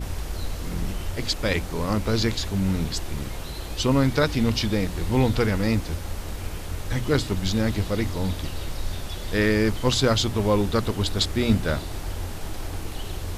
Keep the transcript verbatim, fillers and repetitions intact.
ex Peco, no? I paesi ex comunisti, sono entrati in Occidente volontariamente, e questo bisogna anche fare i conti. E forse ha sottovalutato questa spinta.